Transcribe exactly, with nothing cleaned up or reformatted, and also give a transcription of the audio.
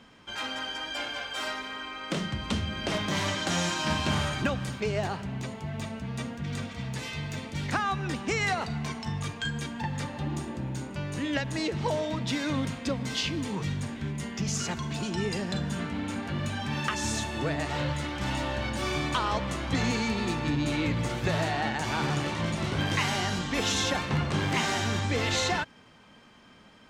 No fear. Come here. Let me hold you. Don't you disappear. I swear I'll be there. Ambition, ambition.